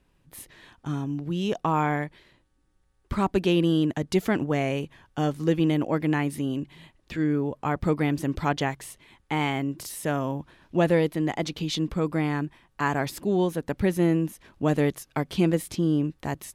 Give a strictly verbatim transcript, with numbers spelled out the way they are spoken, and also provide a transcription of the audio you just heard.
Um, we are propagating a different way of living and organizing through our programs and projects. And so whether it's in the education program at our schools, at the prisons, whether it's our Canvas team that's